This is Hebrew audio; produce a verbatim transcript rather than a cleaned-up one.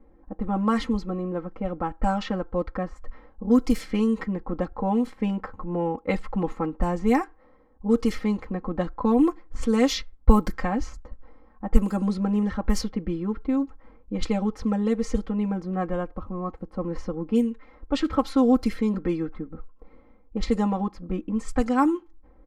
אתם ממש מוזמנים לבקר באתר של הפודקאסט רותי פינק נקודה קום, פינק כמו F כמו פנטזיה, רותי פינק נקודה קום סלש פודקאסט. אתם גם מוזמנים לחפש אותי ביוטיוב, יש לי ערוץ מלא בסרטונים על תזונה דלת פחמימות וצום לסירוגין, פשוט חפשו רותי פינק ביוטיוב. יש לי גם ערוץ באינסטגרם,